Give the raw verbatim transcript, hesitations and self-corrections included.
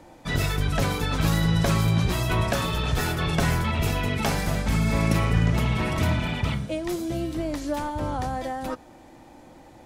Eu nem vejo a hora